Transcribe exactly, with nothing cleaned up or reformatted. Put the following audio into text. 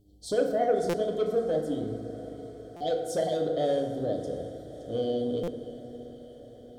So far, this has been a good football team outside of the red zone. And